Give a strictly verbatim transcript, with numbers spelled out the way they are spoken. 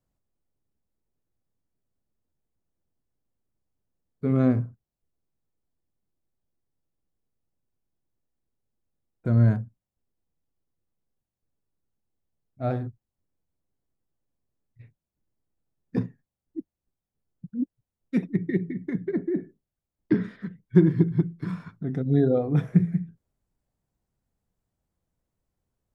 تمام. تمام. ايوه. جميلة والله.